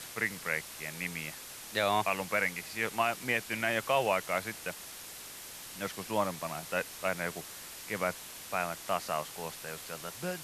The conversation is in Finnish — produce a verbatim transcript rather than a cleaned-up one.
Spring Breakien nimiä. Joo. Alun perinkin. Mä oon miettinyt näin jo kauan aikaa sitten, joskus nuorempana, tai aina joku kevätpäivän tasaus kuulostaa just sieltä, että